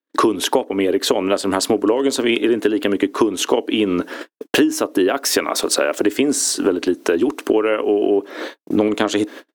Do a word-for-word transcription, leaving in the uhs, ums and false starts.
kunskap om Ericsson. Men alltså de här småbolagen så är det inte lika mycket kunskap inprisat i aktierna så att säga. För det finns väldigt lite gjort på det och, och någon kanske